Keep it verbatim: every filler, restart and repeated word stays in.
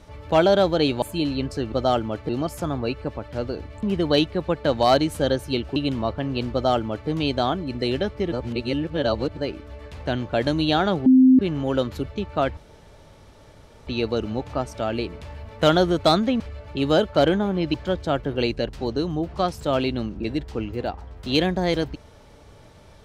பலர் அவரை அரசியல் என்று என்பதால் மட்டும் விமர்சனம் வைக்கப்பட்டது. இது வைக்கப்பட்ட வாரிசு அரசியல் குடியின் மகன் என்பதால் மட்டுமே தான் இந்த இடத்திற்கு அவரை தன் கடுமையான உழைப்பின் மூலம் சுட்டிக்காட்டியவர் மு க ஸ்டாலின். தனது தந்தை இவர் கருணாநிதி குற்றச்சாட்டுகளை தற்போது மு க ஸ்டாலினும் எதிர்கொள்கிறார். இரண்டாயிரத்தி